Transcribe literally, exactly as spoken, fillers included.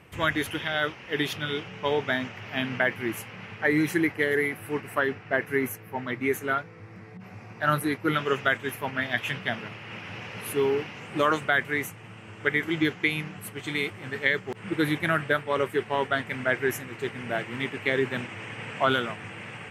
Point is to have additional power bank and batteries. I usually carry four to five batteries for my D S L R and also equal number of batteries for my action camera. So a lot of batteries, but it will be a pain, especially in the airport, because you cannot dump all of your power bank and batteries in the check-in bag. You need to carry them all along.